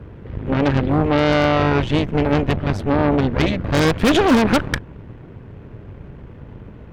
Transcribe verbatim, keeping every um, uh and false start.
وأنا هاليوم جيت من عند ديبلاسمون من البيت. تفاجئوا على الحق